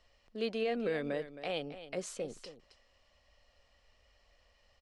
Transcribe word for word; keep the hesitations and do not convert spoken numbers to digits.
Lydia murmured an assent.